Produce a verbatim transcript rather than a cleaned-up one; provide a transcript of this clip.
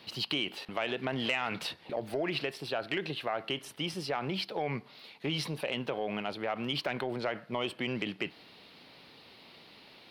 richtig geht, weil man lernt. Obwohl ich letztes Jahr glücklich war, geht es dieses Jahr nicht um Riesenveränderungen. Also wir haben nicht angerufen und gesagt, neues Bühnenbild bitte.